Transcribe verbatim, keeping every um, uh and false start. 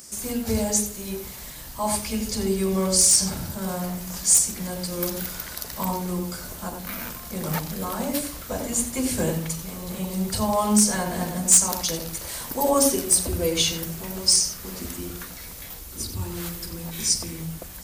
Still bears the half-kilter humorous um, signature on look at, you know, life, but it's different in, in tones and, and, and subject. What was the inspiration? What was what did the inspire you to make this film?